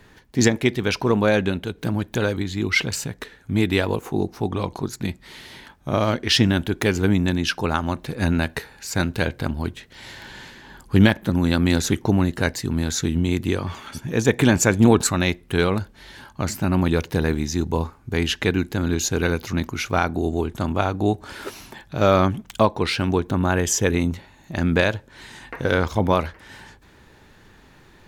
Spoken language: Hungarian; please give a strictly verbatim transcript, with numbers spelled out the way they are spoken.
tizenkét éves koromban eldöntöttem, hogy televíziós leszek, médiával fogok foglalkozni, és innentől kezdve minden iskolámat ennek szenteltem, hogy, hogy megtanuljam, mi az, hogy kommunikáció, mi az, hogy média. ezerkilencszáznyolcvanegytől aztán a Magyar Televízióba be is kerültem, először elektronikus vágó voltam, vágó. Akkor sem voltam már egy szerény ember, hamar